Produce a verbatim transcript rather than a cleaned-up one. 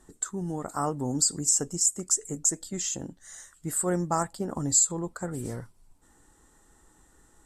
two more albums with Sadistik's Execution before embarking on a solo career.